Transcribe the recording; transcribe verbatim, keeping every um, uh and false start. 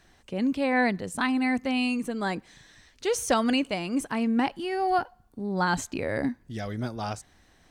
skincare and designer things and like just so many things. I met you last year. Yeah, we met last